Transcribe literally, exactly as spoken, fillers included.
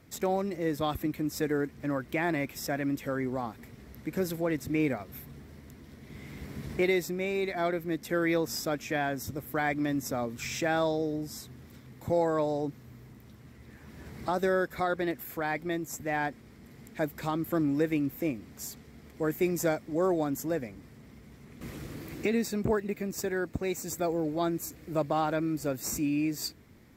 Stone is often considered an organic sedimentary rock because of what it's made of. It is made out of materials such as the fragments of shells, coral, other carbonate fragments that have come from living things, or things that were once living. It is important to consider places that were once the bottoms of seas